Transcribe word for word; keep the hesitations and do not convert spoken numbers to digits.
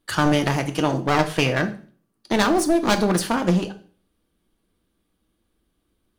come in. I had to get on welfare. And I was with my daughter's father. He